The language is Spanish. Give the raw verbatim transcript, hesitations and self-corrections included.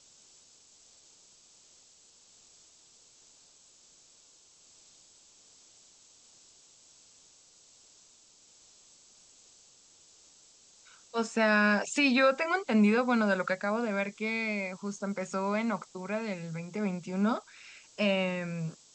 O sea, sí, yo tengo entendido, bueno, de lo que acabo de ver que justo empezó en octubre del dos mil veintiuno. em,